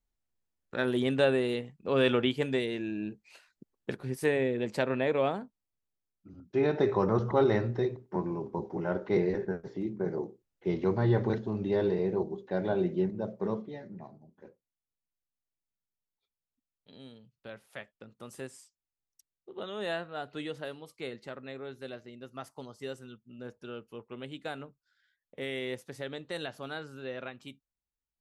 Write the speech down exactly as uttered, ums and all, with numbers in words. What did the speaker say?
La leyenda de, o del origen del, del, ese- del charro negro, ¿ah? Fíjate, conozco al ente por lo popular que es, así, pero que yo me haya puesto un día a leer o buscar la leyenda propia, no, nunca. Mm, perfecto. Entonces, pues bueno, ya ah, tú y yo sabemos que el charro negro es de las leyendas más conocidas en el- nuestro folclore mexicano, eh, especialmente en las zonas de ranchito.